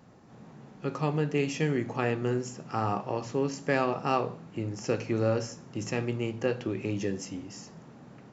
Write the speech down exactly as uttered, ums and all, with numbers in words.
accommodation requirements are also spelled out in circulars disseminated to agencies